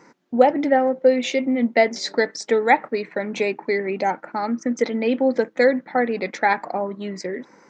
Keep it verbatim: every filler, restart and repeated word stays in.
Web developers shouldn't embed scripts directly from jQuery dot com since it enables a third party to track all users.